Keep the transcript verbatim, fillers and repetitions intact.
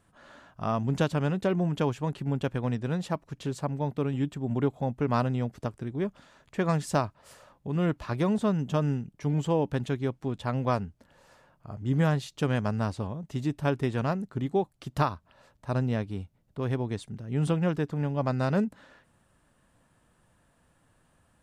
아, 문자 참여는 짧은 문자 오십 원, 긴 문자 백 원이 드는 샵 구칠삼공 또는 유튜브 무료 콩어플 많은 이용 부탁드리고요. 최강시사, 오늘 박영선 전 중소벤처기업부 장관 아, 미묘한 시점에 만나서 디지털 대전환 그리고 기타 다른 이야기 또 해보겠습니다. 윤석열 대통령과 만나는